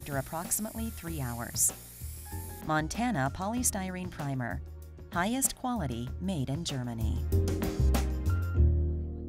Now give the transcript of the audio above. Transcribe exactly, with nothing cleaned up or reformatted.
after approximately three hours. Montana Polystyrene Primer. Highest quality, made in Germany.